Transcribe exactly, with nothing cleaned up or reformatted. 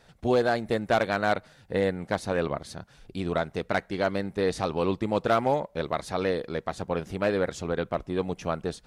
pueda intentar ganar en casa del Barça. Y durante prácticamente, salvo el último tramo, el Barça le, le pasa por encima y debe resolver el partido mucho antes